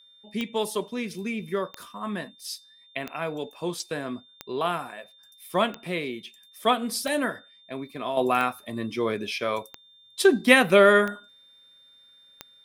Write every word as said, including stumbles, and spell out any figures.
people. So please leave your comments and I will post them live, front page, front and center, and we can all laugh and enjoy the show together.